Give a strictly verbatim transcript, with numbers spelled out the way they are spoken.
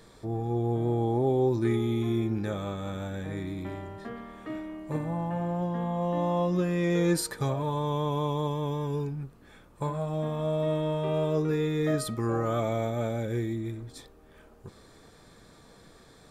Holy night, all is calm, all is bright.